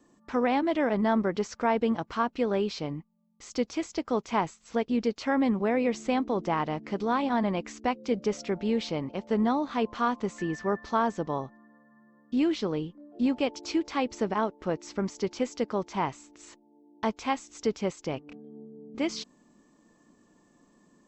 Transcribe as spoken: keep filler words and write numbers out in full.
Parameter: a number describing a population. Statistical tests let you determine where your sample data could lie on an expected distribution if the null hypotheses were plausible. Usually, you get two types of outputs from statistical tests. A test statistic. This